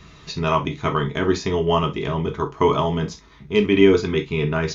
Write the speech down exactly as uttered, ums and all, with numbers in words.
Tonight I'll be covering every single one of the Elementor Pro elements in videos and making a nice